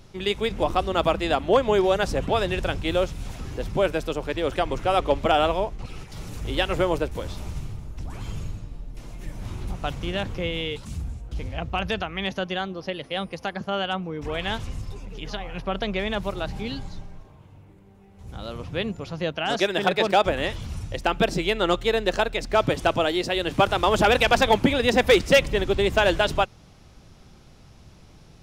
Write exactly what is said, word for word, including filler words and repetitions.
Liquid cuajando una partida muy muy buena. Se pueden ir tranquilos después de estos objetivos que han buscado, a comprar algo. Y ya nos vemos después. A partidas que, que en gran parte también está tirando C L G, aunque esta cazada era muy buena. Aquí Sion Spartan que viene a por las kills. Nada, los ven, pues hacia atrás. No quieren dejar que escapen, eh. Están persiguiendo, no quieren dejar que escape. Está por allí Sion Spartan. Vamos a ver qué pasa con Piglet y ese face check. Tiene que utilizar el dash para...